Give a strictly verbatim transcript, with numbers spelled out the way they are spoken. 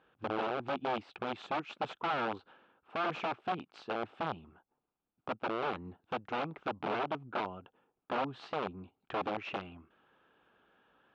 The Lord of the East may search the scrolls, flourish your feats and fame, but the men that drink the blood of God go sing to their shame.